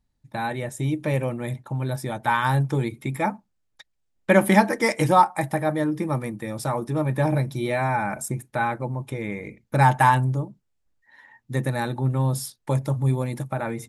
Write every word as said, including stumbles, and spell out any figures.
y así, pero no es como la ciudad tan turística. Pero fíjate que eso ha- está cambiando últimamente. O sea, últimamente Barranquilla se está como que tratando de tener algunos puestos muy bonitos para visitar.